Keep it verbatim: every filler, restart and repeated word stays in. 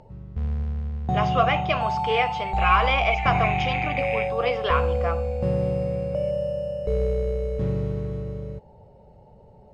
La sua vecchia moschea centrale è stata un centro di cultura islamica.